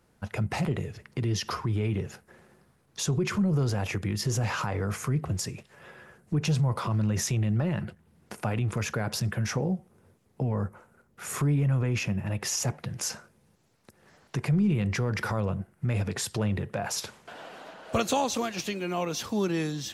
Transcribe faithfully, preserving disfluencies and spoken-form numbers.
not competitive, it is creative. So which one of those attributes is a higher frequency? Which is more commonly seen in man, fighting for scraps and control, or free innovation and acceptance? The comedian George Carlin may have explained it best. But it's also interesting to notice who it is